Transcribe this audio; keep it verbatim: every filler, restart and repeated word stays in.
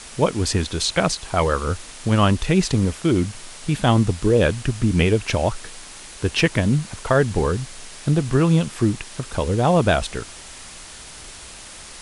What was his disgust, however, when on tasting the food he found the bread to be made of chalk, the chicken of cardboard, and the brilliant fruit of colored alabaster.